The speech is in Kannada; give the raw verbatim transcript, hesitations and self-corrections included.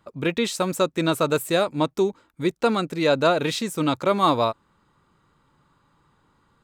ಬ್ರಿಟಿಷ್ ಸಂಸತ್ತಿನ ಸದಸ್ಯ ಮತ್ತು ವಿತ್ತ ಮಂತ್ರಿಯಾದ ರಿಷಿ ಸುನಕ್ರ ಮಾವ.